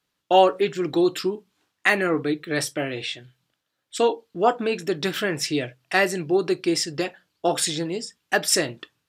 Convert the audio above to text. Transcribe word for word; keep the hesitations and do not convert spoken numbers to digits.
or it will go through anaerobic respiration. So what makes the difference here? As in both the cases, the oxygen is absent.